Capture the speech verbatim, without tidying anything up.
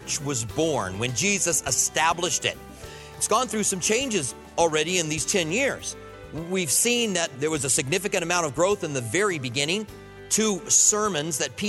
was born, when Jesus established it. It's gone through some changes already in these ten years. We've seen that there was a significant amount of growth in the very beginning, two sermons that Peter